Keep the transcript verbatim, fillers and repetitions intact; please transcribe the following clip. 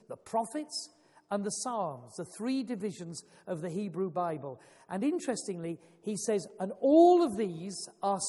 the prophets, and the Psalms, the three divisions of the Hebrew Bible. And interestingly, he says, and all of these are